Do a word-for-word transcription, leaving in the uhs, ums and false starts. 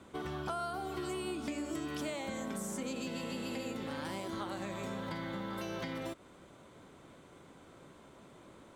Only you can see my heart.